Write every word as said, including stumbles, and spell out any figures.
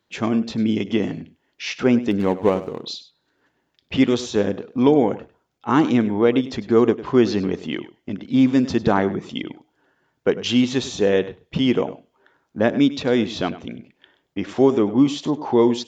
Turn to me again. Strengthen your brothers." Peter said, "Lord, I am ready to go to prison with you, and even to die with you." But Jesus said, "Peter, let me tell you something. Before the rooster crows